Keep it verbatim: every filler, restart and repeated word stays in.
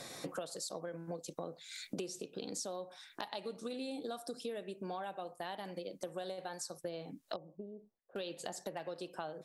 crosses over multiple disciplines. So I, I would really love to hear a bit more about that and the, the relevance of the of these traits as pedagogical